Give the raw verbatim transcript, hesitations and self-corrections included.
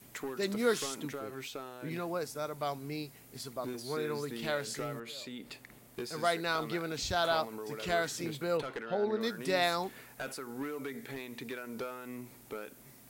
towards then the you're front stupid. driver's side. But you know what? It's not about me. It's about this the one and only Kerosene. Uh, seat. This and right now I'm giving a shout out to Kerosene Bill, holding it down. That's a real big pain to get undone, but